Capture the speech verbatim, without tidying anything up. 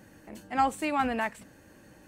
And I'll see you on the next